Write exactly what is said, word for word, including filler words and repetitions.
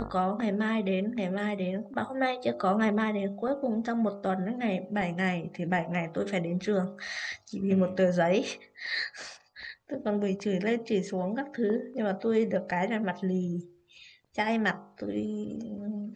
có ngày mai đến, ngày mai đến, và hôm nay chưa có ngày mai đến. Cuối cùng trong một tuần đến ngày bảy ngày thì bảy ngày tôi phải đến trường chỉ vì một tờ giấy. Tôi còn bị chửi lên chửi xuống các thứ, nhưng mà tôi được cái là mặt lì chai mặt, tôi